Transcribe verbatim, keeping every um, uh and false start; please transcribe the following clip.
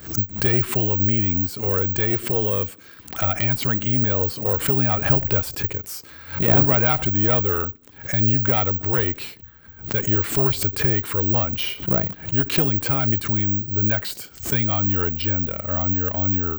day full of meetings or a day full of uh, answering emails or filling out help desk tickets, yeah. one right after the other, and you've got a break that you're forced to take for lunch, right? You're killing time between the next thing on your agenda or on your on your